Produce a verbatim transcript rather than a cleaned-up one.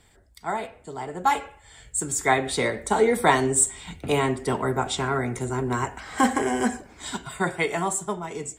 All right, Delight of the Bite. Subscribe, share, tell your friends, and don't worry about showering because I'm not. All right, and also my, it's